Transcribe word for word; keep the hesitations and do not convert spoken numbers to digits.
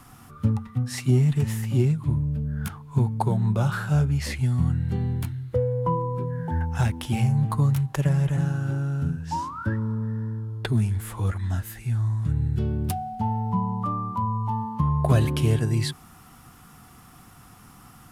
si eres ciego o con baja visión, aquí encontrarás tu información. Cualquier disposición